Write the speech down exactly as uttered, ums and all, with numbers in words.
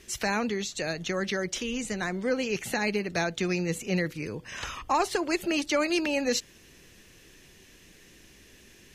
founders, uh, George Ortiz, and I'm really excited about doing this interview. Also with me, joining me in this